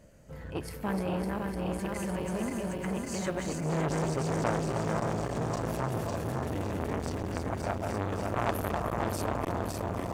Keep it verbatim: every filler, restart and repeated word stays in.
It's funny enough, it's exciting, and it's shocking.